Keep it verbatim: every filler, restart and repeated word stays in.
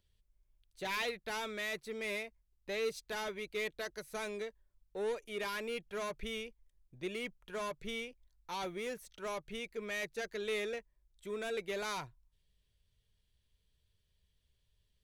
चारिटा मैचमे तेइसटा विकेटक सङ्ग ओ ईरानी ट्रॉफी, दिलीप ट्रॉफी आ विल्स ट्रॉफीक मैचक लेल चुनल गेलाह।